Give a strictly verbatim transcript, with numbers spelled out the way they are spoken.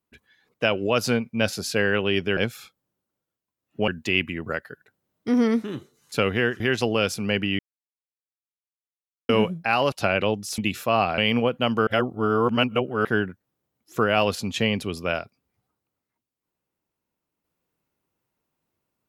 that wasn't necessarily their one debut record. Mm-hmm. Hmm. So here, here's a list, and maybe you go mm-hmm. Alice titled seventy-five. I mean, what number record for Alice in Chains was that?